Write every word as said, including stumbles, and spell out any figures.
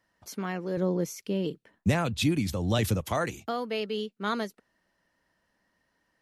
It's my little escape. Now Judy's the life of the party. Oh, baby, Mama's...